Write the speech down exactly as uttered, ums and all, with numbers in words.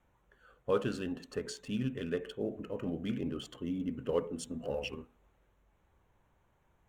Heute sind Textil-, Elektro- und Automobilindustrie die bedeutendsten Branchen.